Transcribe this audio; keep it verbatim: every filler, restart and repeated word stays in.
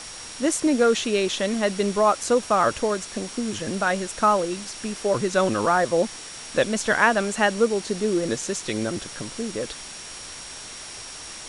This negotiation had been brought so far towards conclusion by his colleagues before his own arrival that Mister Adams had little to do in assisting them to complete it.